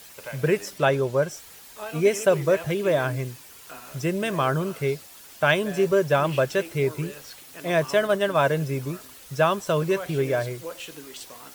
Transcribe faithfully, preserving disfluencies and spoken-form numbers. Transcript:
Bridge flyovers इहे सभु बि ठही विया आहिनि, जिन में माण्हुनि खे टाइम जी बि जाम बचत थिए थी ऐं अचण वञण वारनि जी बि जाम सहूलियत थी वई आहे।